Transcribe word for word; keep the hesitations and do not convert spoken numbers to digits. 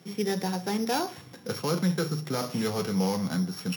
wieder da sein darf. Es freut mich, dass es klappt und wir heute Morgen ein bisschen